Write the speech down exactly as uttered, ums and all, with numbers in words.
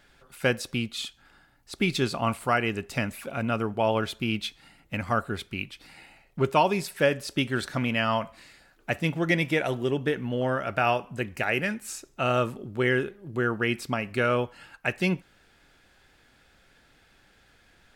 Fed speech speeches on Friday the tenth, another Waller speech and Harker speech. With all these Fed speakers coming out, I think we're going to get a little bit more about the guidance of where where rates might go. I think